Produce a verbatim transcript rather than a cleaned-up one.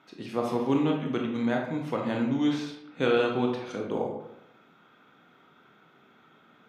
Ich war verwundert über die Bemerkung von Herrn Luis Herrero Tejedor.